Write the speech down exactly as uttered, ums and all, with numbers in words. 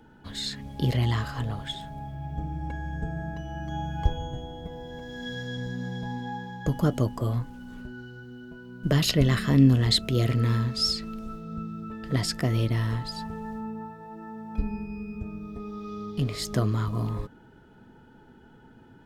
y relájalos. Poco a poco vas relajando las piernas, las caderas, el estómago,